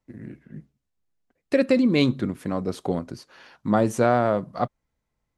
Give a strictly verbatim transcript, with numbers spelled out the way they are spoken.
entretenimento no final das contas. Mas a,